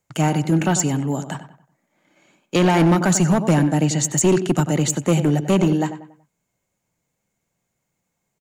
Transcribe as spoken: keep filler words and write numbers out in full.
Käärityn rasian luota. Eläin makasi hopeanvärisestä silkkipaperista tehdyllä pedillä,